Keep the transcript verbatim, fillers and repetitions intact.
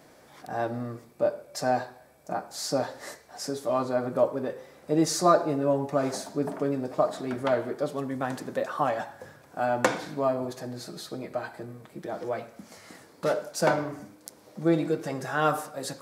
um, but uh, that's, uh, that's as far as I ever got with it. It is slightly in the wrong place with bringing the clutch lever over. It does want to be mounted a bit higher, um, which is why I always tend to sort of swing it back and keep it out of the way. But um, really good thing to have. It's a